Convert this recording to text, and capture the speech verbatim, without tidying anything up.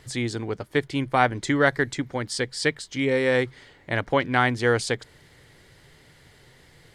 season with a fifteen five and two record, two point six six G A A, and a point nine oh six